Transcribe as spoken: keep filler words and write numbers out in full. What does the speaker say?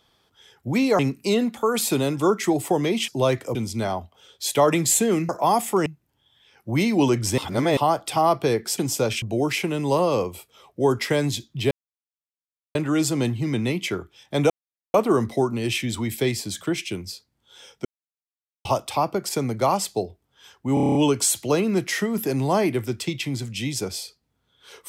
We are in in-person and virtual formation-like options now. Starting soon, we're offering. We will examine hot topics in session abortion and love, or transgenderism and human nature, and other important issues we face as Christians. The hot topics in the gospel. We will explain the truth in light of the teachings of Jesus.